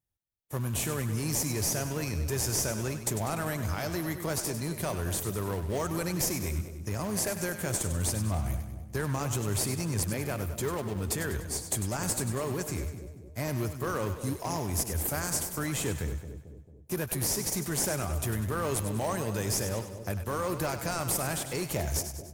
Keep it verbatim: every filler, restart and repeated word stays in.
From ensuring easy assembly and disassembly to honoring highly requested new colors for their award-winning seating, they always have their customers in mind. Their modular seating is made out of durable materials to last and grow with you. And with Burrow, you always get fast, free shipping. Get up to sixty percent off during Burrow's Memorial Day sale at burrow dot com slash A cast.